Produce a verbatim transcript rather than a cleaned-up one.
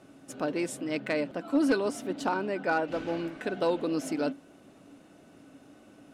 Pa res nekaj tako zelo svečanega, da bom kar dolgo nosila.